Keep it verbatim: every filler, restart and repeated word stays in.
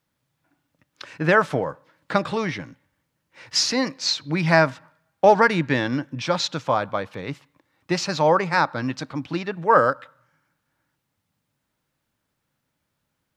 Therefore, conclusion, since we have already been justified by faith, this has already happened, it's a completed work,